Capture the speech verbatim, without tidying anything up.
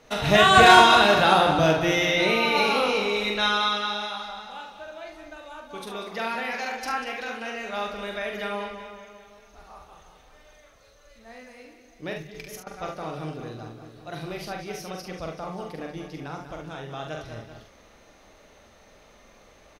है प्यारा मदीना। कुछ लोग जा रहे हैं, अगर अच्छा निकला नहीं निकल रहा हो तो मैं बैठ जाऊं। नहीं नहीं मैं दिल के साथ पढ़ता हूं अल्हम्दुलिल्लाह, और हमेशा ये समझ के पढ़ता हूं कि नबी की नात पढ़ना इबादत है।